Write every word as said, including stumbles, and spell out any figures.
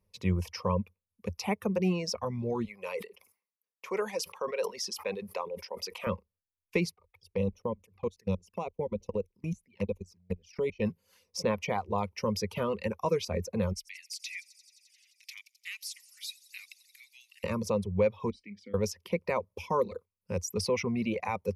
to do with Trump, but tech companies are more united. Twitter has permanently suspended Donald Trump's account. Facebook has banned Trump from posting on its platform until at least the end of his administration. Snapchat locked Trump's account, and other sites announced bans too. The top app stores, Apple and Google, and Amazon's web hosting service kicked out Parler. That's the social media app that